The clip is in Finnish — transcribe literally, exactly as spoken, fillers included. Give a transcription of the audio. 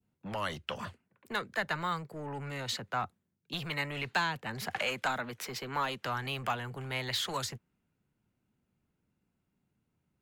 maitoa. No tätä mä oon kuullut myös, että ihminen ylipäätänsä ei tarvitsisi maitoa niin paljon kuin meille suosittaa.